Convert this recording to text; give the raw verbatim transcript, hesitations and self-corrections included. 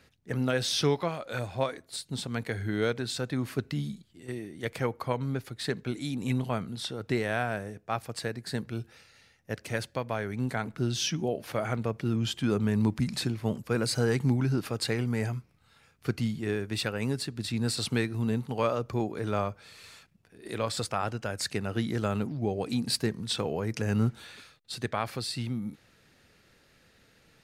Jamen, når jeg sukker øh, højt, sådan, så man kan høre det, så er det jo fordi, øh, jeg kan jo komme med for eksempel en indrømmelse, og det er, øh, bare for at tage et eksempel, at Kasper var jo ikke engang blevet syv år, før han var blevet udstyret med en mobiltelefon, for ellers havde jeg ikke mulighed for at tale med ham. Fordi øh, hvis jeg ringede til Bettina, så smækkede hun enten røret på, eller, eller også så startede der et skænderi eller en uoverensstemmelse over et eller andet. Så det er bare for at sige...